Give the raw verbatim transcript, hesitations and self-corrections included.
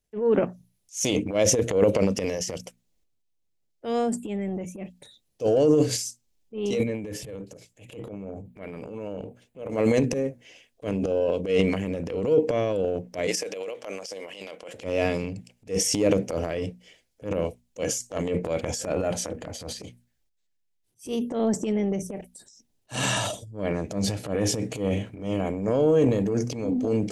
Seguro, Sí, voy a decir que Europa no tiene desierto. todos tienen desiertos. Todos Sí, tienen desierto. Es que como, bueno, uno normalmente cuando ve imágenes de Europa o países de Europa no se imagina pues que hayan desiertos ahí, pero pues también podría sa- darse el caso así. sí, todos tienen desiertos. Bueno, entonces parece que me ganó en el último punto.